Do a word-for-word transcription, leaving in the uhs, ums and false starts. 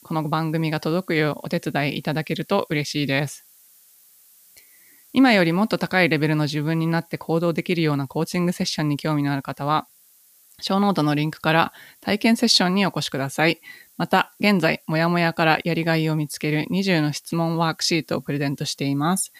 この番組が届くようお手伝いいただけると嬉しいです。今よりもっと高いレベルの自分になって行動できるようなコーチングセッションに興味のある方は、ショーノートのリンクから体験セッションにお越しください。また、現在、もやもやからやりがいを見つけるにじゅうの質問ワークシートをプレゼントしています。